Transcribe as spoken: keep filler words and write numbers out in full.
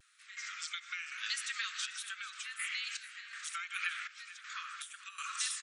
Missus McMahon. Mister Milch. Mister Milch. Mister Milch.